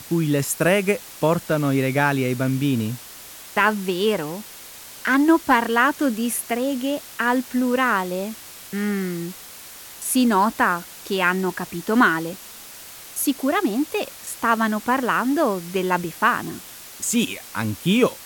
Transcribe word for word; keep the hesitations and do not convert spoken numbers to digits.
cui le streghe portano i regali ai bambini? Davvero? Hanno parlato di streghe al plurale? Mm. Si nota che hanno capito male. Sicuramente stavano parlando della Befana. Sì, anch'io